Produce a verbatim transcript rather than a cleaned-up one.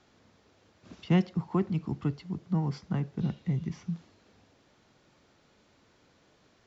Пять охотников против одного снайпера Эдисона.